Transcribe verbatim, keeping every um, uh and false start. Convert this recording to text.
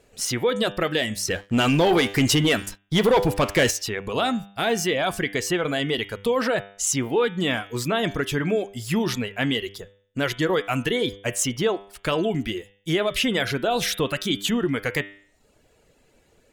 Сегодня отправляемся на новый континент. Европа в подкасте была, Азия, Африка, Северная Америка тоже. Сегодня узнаем про тюрьму Южной Америки. Наш герой Андрей отсидел в Колумбии. И я вообще не ожидал, что такие тюрьмы, как